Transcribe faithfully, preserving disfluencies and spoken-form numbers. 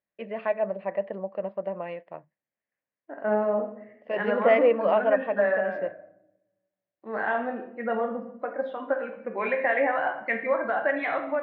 دي حاجة من الحاجات اللي ممكن آخُدها معايا فعلًا. آه، فدي أنا متهيأ برضه لي م كنت أغرب باعمل حاجة ممكن أشيلها. باعمل كده برضه، فاكرة الشنطة اللي كنت باقول لِك عليها بقى، كان في واحدة تانية أكبر